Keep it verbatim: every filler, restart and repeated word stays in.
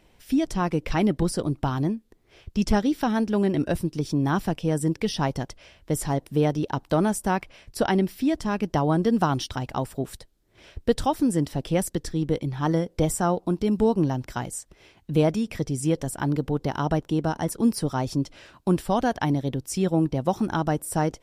Vier Tage keine Busse und Bahnen? Die Tarifverhandlungen im öffentlichen Nahverkehr sind gescheitert, weshalb Verdi ab Donnerstag zu einem vier Tage dauernden Warnstreik aufruft. Betroffen sind Verkehrsbetriebe in Halle, Dessau und dem Burgenlandkreis. Verdi kritisiert das Angebot der Arbeitgeber als unzureichend und fordert eine Reduzierung der Wochenarbeitszeit